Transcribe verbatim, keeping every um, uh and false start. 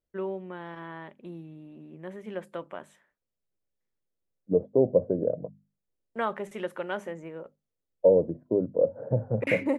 Pluma y no sé si los topas. Los Topas se llama. No, que si los conoces, digo. Oh, disculpa.